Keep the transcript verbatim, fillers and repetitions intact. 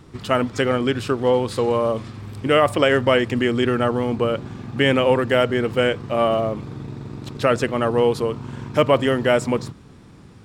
trying to take on a leadership role. So, uh, you know, I feel like everybody can be a leader in that room, but being an older guy, being a vet, um, trying to take on that role, so help out the younger guys as much as